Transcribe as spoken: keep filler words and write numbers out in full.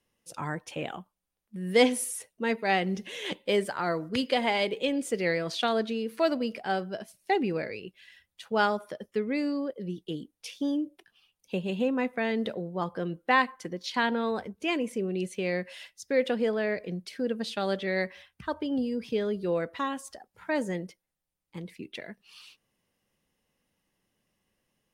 our tale. This, my friend, is our week ahead in sidereal astrology for the week of February twelfth through the eighteenth. Hey, hey, hey, my friend. Welcome back to the channel. Danny C. Muniz here, spiritual healer, intuitive astrologer, helping you heal your past, present, and future.